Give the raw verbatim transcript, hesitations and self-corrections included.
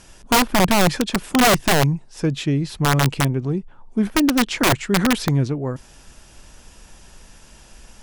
"We've been doing such a funny thing," said she, smiling candidly. "We've been to the church, rehearsing, as it were."